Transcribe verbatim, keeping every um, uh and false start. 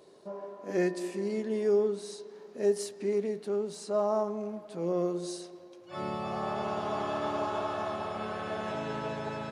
et Filius et Spiritus Sanctus.